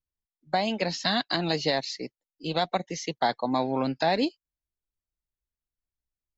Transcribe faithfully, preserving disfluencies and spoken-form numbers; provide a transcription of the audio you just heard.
Va ingressar en l'exèrcit i va participar com a voluntari.